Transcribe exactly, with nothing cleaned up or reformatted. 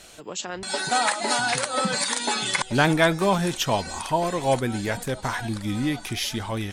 باشند. لنگرگاه چابهار قابلیت پهلوگیری کشتی‌های